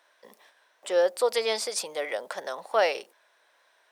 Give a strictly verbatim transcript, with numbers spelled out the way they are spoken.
觉得做这件事情的人可能会